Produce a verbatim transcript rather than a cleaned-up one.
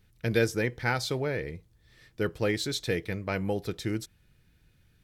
And as they pass away, their place is taken by multitudes